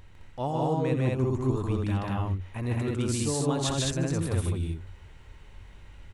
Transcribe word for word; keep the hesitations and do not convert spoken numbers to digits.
All men will brook me down, and it will be so much better for you.